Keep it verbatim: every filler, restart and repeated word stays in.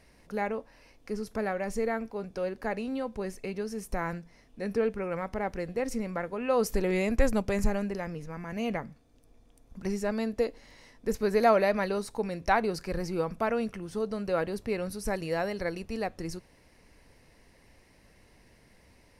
Claro que sus palabras eran con todo el cariño, pues ellos están dentro del programa para aprender. Sin embargo, los televidentes no pensaron de la misma manera. Precisamente después de la ola de malos comentarios que recibió Amparo, incluso donde varios pidieron su salida del reality, la actriz